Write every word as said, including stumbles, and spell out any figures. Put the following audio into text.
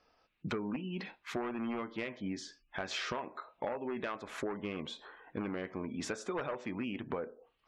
The lead for the New York Yankees has shrunk all the way down to four games in the American League East. That's still a healthy lead, but